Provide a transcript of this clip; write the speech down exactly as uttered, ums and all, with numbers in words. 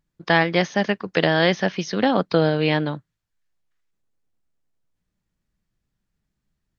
Tal, ¿ya estás recuperada de esa fisura o todavía no?